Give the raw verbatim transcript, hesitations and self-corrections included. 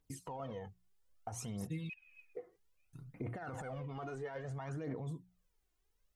Estônia. Assim, Sim. e cara, foi um- uma das viagens mais legais.